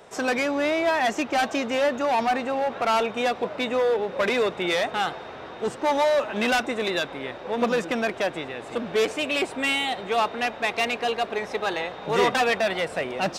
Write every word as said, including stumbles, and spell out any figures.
लगे हुए हैं या ऐसी क्या चीज है जो हमारी जो वो पराल की या कुट्टी जो पड़ी होती है, हाँ, उसको वो निलाती चली जाती है, वो मतलब इसके अंदर क्या चीज है? तो बेसिकली इसमें जो अपने मैकेनिकल का प्रिंसिपल है वो रोटावेटर जैसा ही है। अच्छा।